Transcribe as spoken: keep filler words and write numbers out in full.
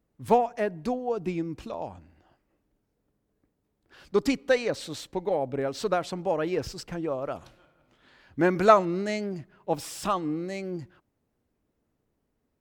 Vad är då din plan? Då tittar Jesus på Gabriel så där som bara Jesus kan göra. Med en blandning av sanning